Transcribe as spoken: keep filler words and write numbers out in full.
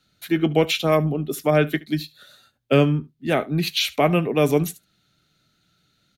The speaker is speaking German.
viel gebotcht haben und es war halt wirklich ähm, ja, nicht spannend oder sonst